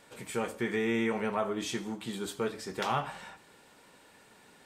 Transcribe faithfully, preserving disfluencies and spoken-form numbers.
Culture F P V, on viendra voler chez vous, Kill the Spot, et cetera.